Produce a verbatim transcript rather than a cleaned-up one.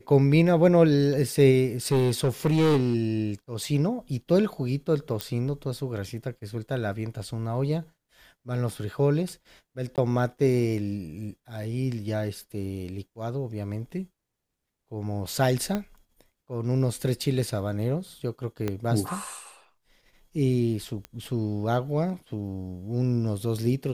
Combina, bueno, el- se, se sofríe el tocino y todo el juguito del tocino, toda su grasita que suelta, la avientas a una olla, van los frijoles, va el tomate el- ahí ya este licuado, obviamente, como salsa, con unos tres chiles habaneros, yo creo que basta, Uf. y su, su agua, su, unos dos litros